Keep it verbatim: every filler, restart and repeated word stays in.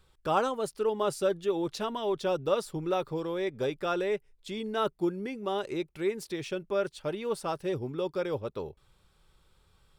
કાળા વસ્ત્રોમાં સજ્જ ઓછામાં ઓછા દસ હુમલાખોરોએ ગઈકાલે ચીનના કુનમિંગમાં એક ટ્રેન સ્ટેશન પર છરીઓ સાથે હુમલો કર્યો હતો.